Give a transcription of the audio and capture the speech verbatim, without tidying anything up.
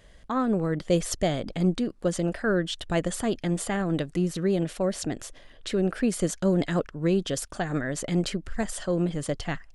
Onward they sped, and Duke was encouraged by the sight and sound of these reinforcements to increase his own outrageous clamors and to press home his attack.